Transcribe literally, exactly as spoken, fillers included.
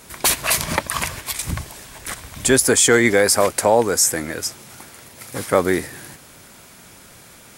Just to show you guys how tall this thing is. It probably